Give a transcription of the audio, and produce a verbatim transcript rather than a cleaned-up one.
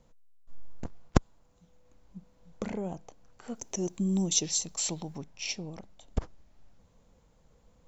брат как ты относишься к слову черт